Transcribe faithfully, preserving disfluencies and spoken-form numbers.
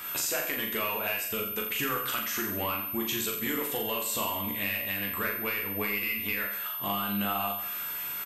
a second ago as the, the Pure Country one, which is a beautiful love song and, and a great way to wade in here on uh,